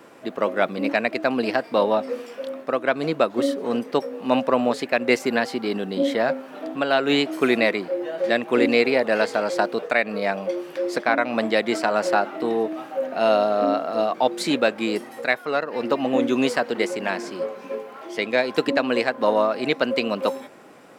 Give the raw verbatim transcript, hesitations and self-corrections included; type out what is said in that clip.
di program ini, karena kita melihat bahwa program ini bagus untuk mempromosikan destinasi di Indonesia melalui kulineri. Dan kulineri adalah salah satu tren yang sekarang menjadi salah satu uh, uh, opsi bagi traveler untuk mengunjungi satu destinasi. Sehingga itu kita melihat bahwa ini penting untuk